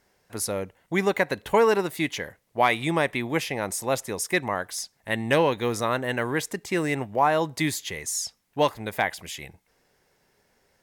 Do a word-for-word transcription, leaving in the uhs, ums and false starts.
episode, we look at the toilet of the future, why you might be wishing on celestial skid marks, and Noah goes on an Aristotelian wild deuce chase. Welcome to Fax Machine.